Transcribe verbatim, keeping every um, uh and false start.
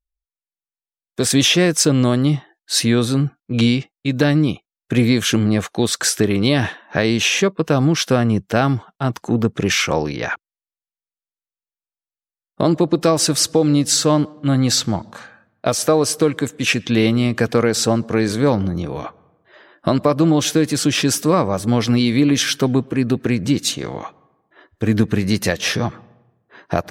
Посвящается Нонни, Сьюзен, Ги и Дани, привившим мне вкус к старине, а еще потому, что они там, откуда пришел я. Он попытался вспомнить сон, но не смог. Осталось только впечатление, которое сон произвел на него. Он подумал, что эти существа, возможно, явились, чтобы предупредить его. Предупредить о чем?